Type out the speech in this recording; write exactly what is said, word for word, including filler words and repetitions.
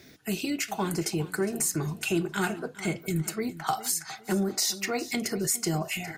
A huge quantity of green smoke came out of the pit in three puffs and went straight into the still air.